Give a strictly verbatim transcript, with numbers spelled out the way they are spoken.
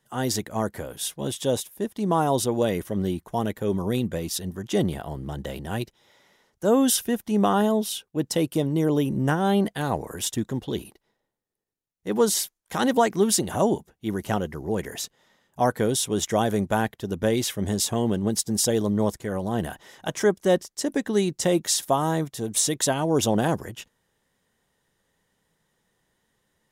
Isaac Arcos, was just fifty miles away from the Quantico Marine Base in Virginia on Monday night. Those fifty miles would take him nearly nine hours to complete. It was kind of like losing hope, he recounted to Reuters. Arcos was driving back to the base from his home in Winston-Salem, North Carolina, a trip that typically takes five to six hours on average.